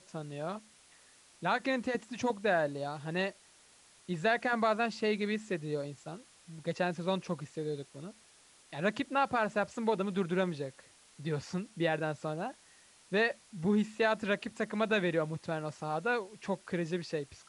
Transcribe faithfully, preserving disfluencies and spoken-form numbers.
tanıyor. Larkin'in tehdidi çok değerli ya. Hani izlerken bazen şey gibi hissediyor insan. Geçen sezon çok hissediyorduk bunu. Yani rakip ne yaparsa yapsın bu adamı durduramayacak diyorsun bir yerden sonra. Ve bu hissiyatı rakip takıma da veriyor muhtemelen o sahada. Çok kırıcı bir şey psikolojik.